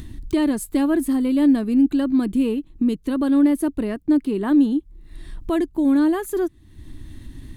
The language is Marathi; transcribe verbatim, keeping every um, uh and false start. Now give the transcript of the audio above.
त्या रस्त्यावर झालेल्या नवीन क्लबमध्ये मित्र बनवण्याचा प्रयत्न केला मी, पण कोणालाच र